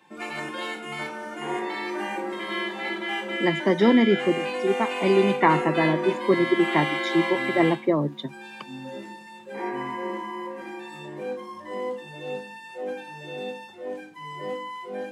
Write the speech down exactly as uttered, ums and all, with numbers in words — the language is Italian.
La stagione riproduttiva è limitata dalla disponibilità di cibo e dalla pioggia.